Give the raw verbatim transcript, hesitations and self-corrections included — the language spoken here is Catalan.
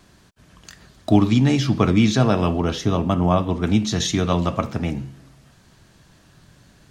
Coordina i supervisa l'elaboració del manual d'organització del Departament.